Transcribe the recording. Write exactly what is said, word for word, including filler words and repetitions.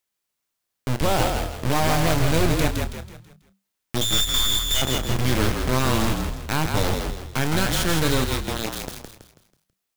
But while I have no doubt computer from Apple, I'm not sure that it'll